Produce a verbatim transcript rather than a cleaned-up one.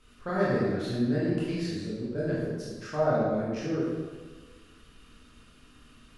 privateers in many cases of the benefits of trial by jury.